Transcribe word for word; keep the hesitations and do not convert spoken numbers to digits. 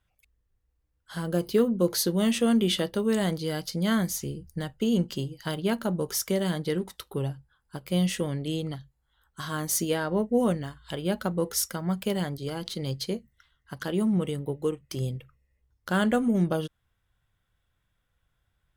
Ahagati y'obubokisi bw'eshonda ishatu obw'erangi ya kinyaatsi na pinki hariyo akabokisi k'erangi erikutukura ak'eshonda ina. Ahansi yaabo boona hariyo akabokisi kamwe k'erangi ya kinekye akari omu muringo gw'orutindo kandi omu mbaju